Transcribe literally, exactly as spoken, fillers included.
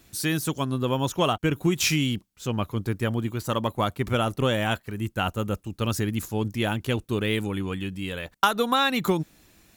senso quando andavamo a scuola, per cui ci insomma accontentiamo di questa roba qua, che peraltro è accreditata da tutta una serie di fonti anche autorevoli, voglio dire. A domani con